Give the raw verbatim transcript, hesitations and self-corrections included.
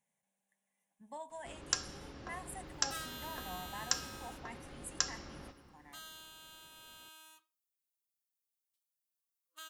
بوگو ادیتینگ مغز توسعه‌دار را برای تهمت‌ریزی تحریک می‌کند.